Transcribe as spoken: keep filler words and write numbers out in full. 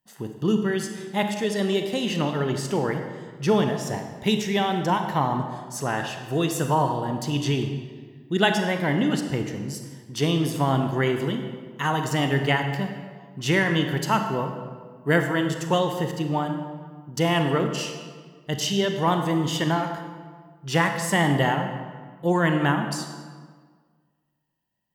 With bloopers, extras, and the occasional early story, join us at patreon.com slash voiceofallmtg. We'd like to thank our newest patrons, James Von Gravely, Alexander Gatka, Jeremy Kritakwo, Reverend twelve fifty-one, Dan Roach, Achia Bronvin Shinak, Jack Sandow, Oren Mount,